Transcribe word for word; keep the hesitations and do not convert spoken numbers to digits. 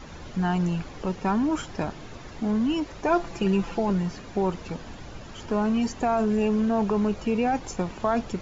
на них, потому что у них так телефон испортил, что они стали много матеряться, факи